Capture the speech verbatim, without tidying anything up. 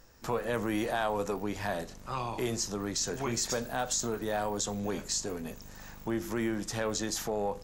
put every hour that we had oh, into the research. Weeks. We spent absolutely hours and weeks doing it. We've reviewed houses for